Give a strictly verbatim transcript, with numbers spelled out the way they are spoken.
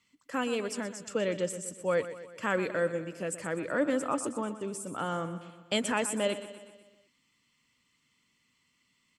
Kanye returned to Twitter just to support Kyrie Irving because Kyrie Irving is also going through some um, anti-Semitic